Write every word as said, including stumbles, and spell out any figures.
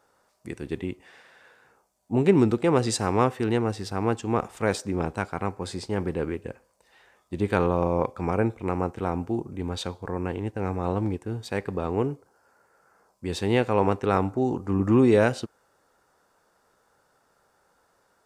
gitu. Jadi mungkin bentuknya masih sama, feel-nya masih sama, cuma fresh di mata karena posisinya beda-beda. Jadi kalau kemarin pernah mati lampu di masa corona ini tengah malam gitu, saya kebangun. Biasanya kalau mati lampu dulu-dulu ya,